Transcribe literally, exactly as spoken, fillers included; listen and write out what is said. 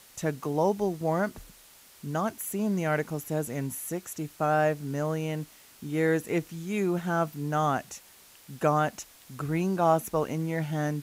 to global warmth not seen, the article says, in sixty-five million years. If you have not got Green Gospel in your hand